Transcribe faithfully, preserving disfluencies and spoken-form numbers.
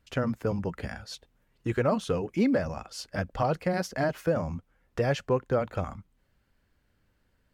Term Film Bookcast. You can also email us at podcast at film dash book dot com.